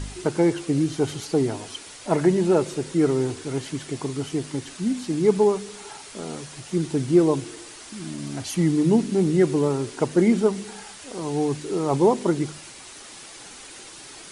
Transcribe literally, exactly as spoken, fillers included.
такая экспедиция состоялась. Организация первой российской кругосветной экспедиции не была каким-то делом сиюминутным, не было капризом, вот, а была продиктована